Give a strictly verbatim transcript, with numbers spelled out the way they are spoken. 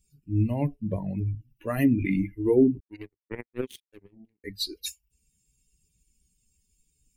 Northbound Brimley Road where various avenues exist.